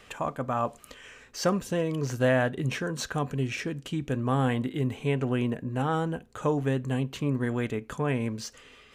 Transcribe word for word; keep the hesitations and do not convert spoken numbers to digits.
talk about some things that insurance companies should keep in mind in handling non-COVID nineteen related claims